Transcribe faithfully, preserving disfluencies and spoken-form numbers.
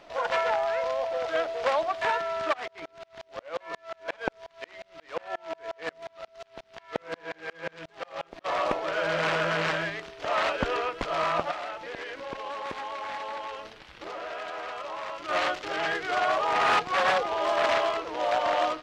Well, what's that striking? Well, let us sing the old hymn. Praise God away, salute the happy moon, where on the Savior of the world was